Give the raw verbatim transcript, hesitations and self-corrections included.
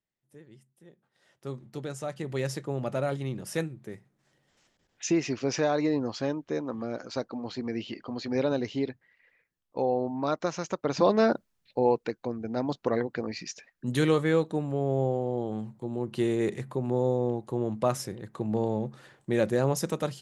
¿Te viste? Tú, tú pensabas que podía ser como matar a alguien inocente. Sí, si fuese alguien inocente, nada más, o sea, como si me dije, como si me dieran a elegir, o matas a esta persona o te condenamos por algo que no hiciste. Yo lo veo como, como que es como, como un pase. Es como, mira, te damos esta tarjeta